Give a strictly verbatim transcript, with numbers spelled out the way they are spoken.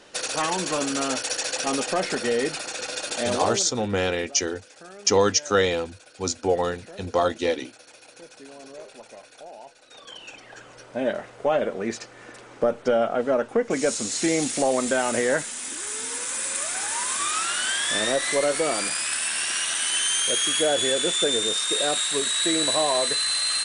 pounds on uh, on the pressure gauge. And An Arsenal manager, George Graham, was born in Bargheti. There, quiet at least. But uh, I've got to quickly get some steam flowing down here. And that's what I've done. What you got here, this thing is an absolute steam hog.